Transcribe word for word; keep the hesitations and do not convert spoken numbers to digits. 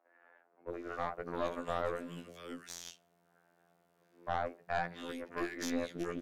Believe it or not, the coronavirus might actually be